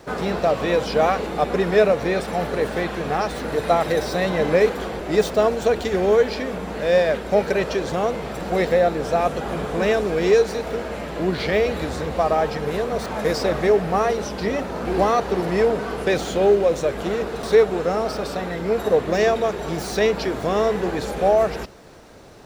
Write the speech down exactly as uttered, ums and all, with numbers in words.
Quinta vez já, a primeira vez com o prefeito Inácio, que está recém-eleito, e estamos aqui hoje é, concretizando, foi realizado com pleno êxito, o Gengues em Pará de Minas recebeu mais de quatro mil pessoas aqui, segurança sem nenhum problema, incentivando o esporte.